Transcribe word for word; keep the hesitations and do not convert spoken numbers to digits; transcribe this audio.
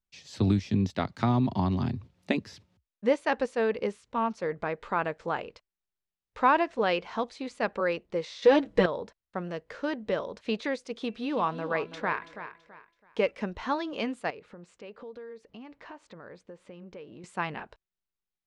solutions dot com online. Thanks. This episode is sponsored by Product Light. Product Light helps you separate the should build from the could build features to keep you on the right track. Get compelling insight from stakeholders and customers the same day you sign up.